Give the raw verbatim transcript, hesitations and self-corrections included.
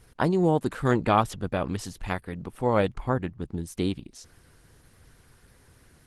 I knew all the current gossip about Missus Packard before I had parted with Miss Davies.